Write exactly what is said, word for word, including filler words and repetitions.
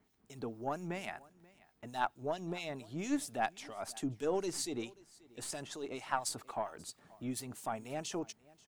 into one man. And that one man used that trust to build a city, essentially a house of cards, using financial